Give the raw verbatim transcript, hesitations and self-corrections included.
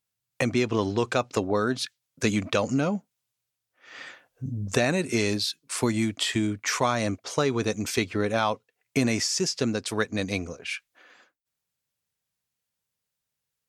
and be able to look up the words that you don't know than it is for you to try and play with it and figure it out in a system that's written in English.